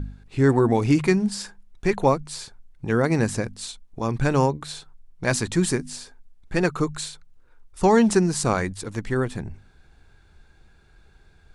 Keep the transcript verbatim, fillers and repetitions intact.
Here were Mohicans, Pequots, Narragansetts, Wampanoags, Massachusetts, Penacooks, thorns in the sides of the Puritan.